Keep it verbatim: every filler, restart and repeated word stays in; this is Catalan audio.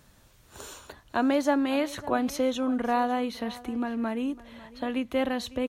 A més a més, quan s'és honrada i s'estima el marit, se li té respecte